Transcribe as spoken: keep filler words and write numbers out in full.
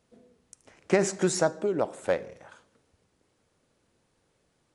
Qu'est-ce que ça peut leur faire?